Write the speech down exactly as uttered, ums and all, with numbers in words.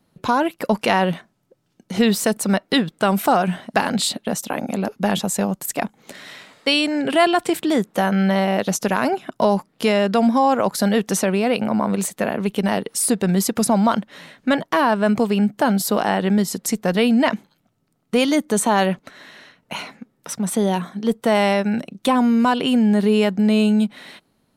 park och är huset som är utanför Berns restaurang eller Berns asiatiska. Det är en relativt liten restaurang och de har också en uteservering om man vill sitta där, vilken är supermysig på sommaren. Men även på vintern så är det mysigt att sitta där inne. Det är lite så här, vad ska man säga, lite gammal inredning.